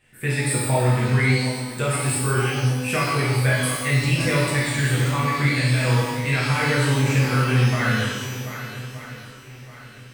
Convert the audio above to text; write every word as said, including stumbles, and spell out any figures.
Physics of falling debris, dust dispersion, shockwave effects, and detailed textures of concrete and metal in a high-resolution urban environment.